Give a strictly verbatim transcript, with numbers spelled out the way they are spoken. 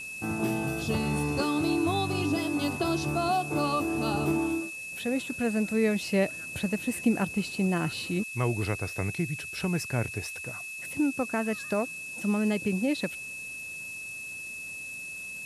Wszystko mi mówi, że mnie ktoś pokochał. W Przemyślu prezentują się przede wszystkim artyści nasi. Małgorzata Stankiewicz, przemyska artystka. Chcemy pokazać to, co mamy najpiękniejsze w